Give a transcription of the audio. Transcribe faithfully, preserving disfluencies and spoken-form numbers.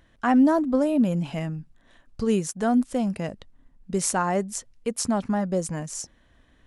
I'm not blaming him. Please don't think it. Besides, it's not my business.